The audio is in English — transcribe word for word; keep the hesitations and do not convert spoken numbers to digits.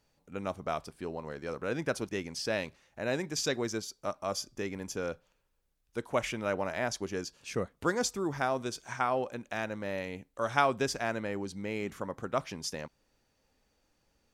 enough about to feel one way or the other. But I think that's what Dagan's saying. And I think this segues us, uh, us Dagan, into the question that I want to ask, which is, sure, bring us through how this, how an anime, or how this anime was made from a production standpoint.